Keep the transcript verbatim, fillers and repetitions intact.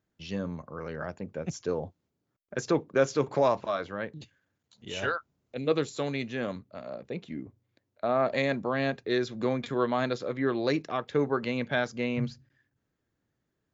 Jim earlier. I think that's still that still that still qualifies, right? Yeah. Sure. Another Sony Jim. Uh, thank you. Uh, and Brant is going to remind us of your late October Game Pass games.